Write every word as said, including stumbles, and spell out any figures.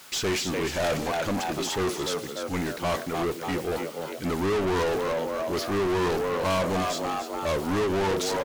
conversations we had and what comes to the surface when you're talking to real people in the real world with real world problems, uh, real world